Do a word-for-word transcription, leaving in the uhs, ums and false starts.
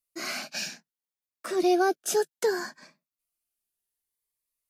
これはちょっと。